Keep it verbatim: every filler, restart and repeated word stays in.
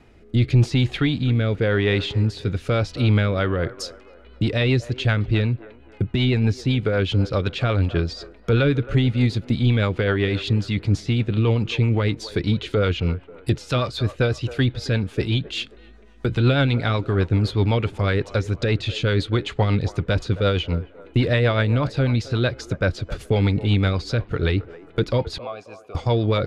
You can see three email variations for the first email I wrote. The A is the champion, the B and the C versions are the challengers. Below the previews of the email variations, you can see the launching weights for each version. It starts with thirty-three percent for each, but the learning algorithms will modify it as the data shows which one is the better version. The A I not only selects the better performing email separately, but optimizes the whole work